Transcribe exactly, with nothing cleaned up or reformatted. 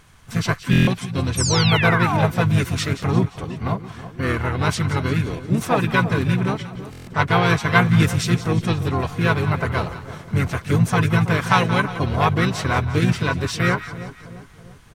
Esas kiosks donde se pone en una tarde y lanzan dieciséis productos, ¿no? Eh, recordad siempre lo que digo, un fabricante de libros acaba de sacar dieciséis productos de tecnología de una tacada, mientras que un fabricante de hardware como Apple se las ve y se las desea